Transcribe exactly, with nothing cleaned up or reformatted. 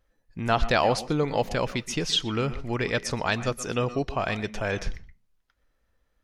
Nach der Ausbildung auf der Offiziersschule wurde er zum Einsatz in Europa eingeteilt.